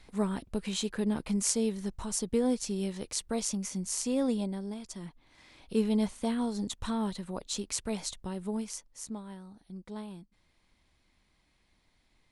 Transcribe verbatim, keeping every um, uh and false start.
write because she could not conceive the possibility of expressing sincerely in a letter even a thousandth part of what she expressed by voice, smile, and glance.